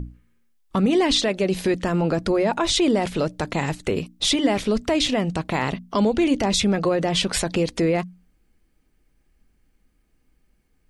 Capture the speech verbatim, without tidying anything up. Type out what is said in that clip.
A Millás reggeli főtámogatója a Schiller Flotta Kft. Schiller Flotta is rendtakár, a mobilitási megoldások szakértője.